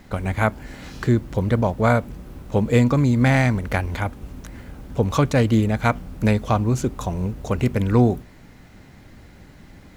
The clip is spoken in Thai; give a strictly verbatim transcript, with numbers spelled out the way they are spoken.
ก่อนนะครับคือผมจะบอกว่าผมเองก็มีแม่เหมือนกันครับผมเข้าใจดีนะครับในความรู้สึกของคนที่เป็นลูก